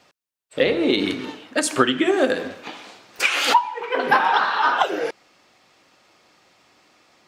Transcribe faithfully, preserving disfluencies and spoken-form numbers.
Hey, that's pretty good.